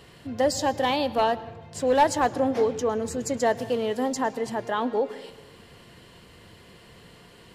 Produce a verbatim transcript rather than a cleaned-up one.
दस छात्राएं व सोलह छात्रों को जो अनुसूचित जाति के निर्धन छात्र छात्राओं को